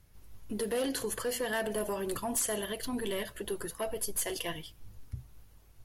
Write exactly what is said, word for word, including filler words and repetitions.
De Belle trouve préférable d'avoir une grande salle rectangulaire plutôt que trois petites salles carrées.